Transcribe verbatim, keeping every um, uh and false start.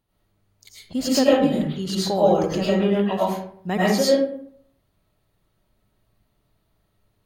His cabinet is called the Cabinet of Medicine.